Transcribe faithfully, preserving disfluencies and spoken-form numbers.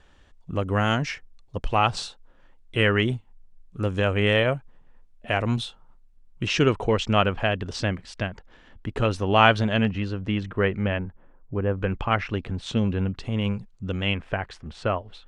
Lagrange, Laplace, Airy, Leverrier, Hermes. We should, of course, not have had to the same extent, because the lives and energies of these great men would have been partially consumed in obtaining the main facts themselves.